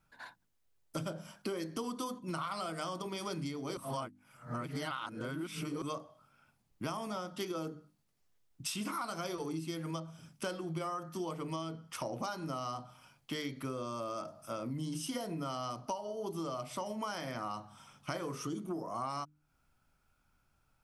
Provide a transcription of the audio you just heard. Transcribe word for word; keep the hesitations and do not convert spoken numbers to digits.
对，都都拿了，然后都没问题，我也说，呃，呀，那十个，然后呢，这个其他的还有一些什么在路边儿做什么炒饭呐、这个呃米线呐、包子啊、烧麦啊，还有水果儿啊。